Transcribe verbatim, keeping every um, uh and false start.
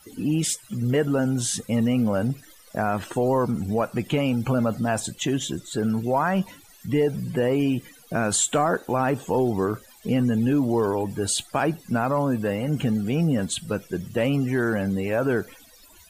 East Midlands in England uh, for what became Plymouth, Massachusetts. And why did they uh, start life over in the New World, despite not only the inconvenience, but the danger and the other